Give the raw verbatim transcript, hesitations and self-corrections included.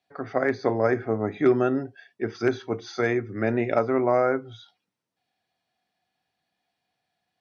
sacrifice the life of a human if this would save many other lives?